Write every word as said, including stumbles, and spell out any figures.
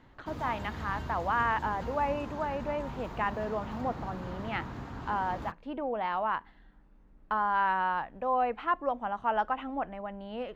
เข้าใจนะคะแต่ว่าด้วยด้วยด้วยเหตุการณ์โดยรวมทั้งหมดตอนนี้เนี่ยจากที่ดูแล้วอ่ะโดยภาพรวมของละครแล้วก็ทั้งหมดในวันนี้